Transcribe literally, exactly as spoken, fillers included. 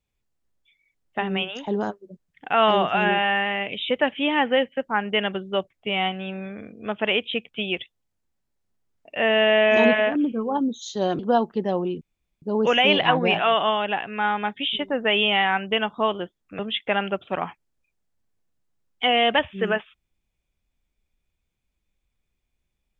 مم. فاهماني؟ حلوة أوي ده. أيوة اه. فاهمة. آه، الشتاء فيها زي الصيف عندنا بالظبط يعني، م- ما فرقتش كتير. يعني آه، كمان جواها مش مش بقى وكده والجو قليل الساقع قوي. بقى. اه اه لا، ما ما فيش شتاء زي عندنا خالص، ما مش الكلام ده بصراحة. آه بس مم. بس